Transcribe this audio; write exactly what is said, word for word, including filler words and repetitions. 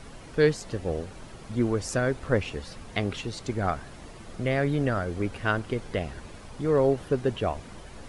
First of all, you were so precious, anxious to go. Now you know we can't get down. You're all for the job.